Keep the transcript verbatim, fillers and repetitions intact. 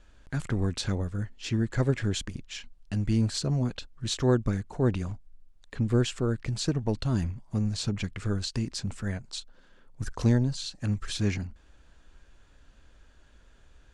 Afterwards, however, she recovered her speech, and being somewhat restored by a cordial, conversed for a considerable time on the subject of her estates in France, with clearness and precision.